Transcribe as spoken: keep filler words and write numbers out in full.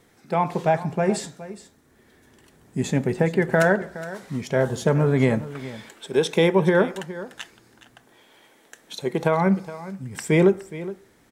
Don't put back in place. You simply take your card and you start assembling it again. So this cable here, just take your time, you feel it, feel it.